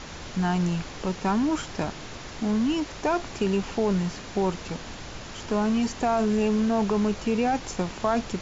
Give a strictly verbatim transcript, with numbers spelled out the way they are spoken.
на них, потому что у них так телефон испортил, что они стали много матеряться, факи